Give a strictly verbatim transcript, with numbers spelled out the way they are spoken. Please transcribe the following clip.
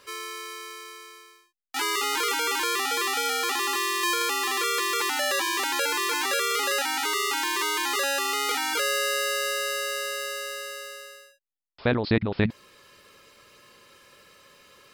Federal signal thing.